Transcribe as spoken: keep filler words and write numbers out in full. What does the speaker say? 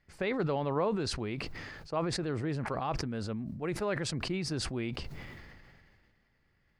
favored, though, on the road this week. So obviously there's reason for optimism. What do you feel like are some keys this week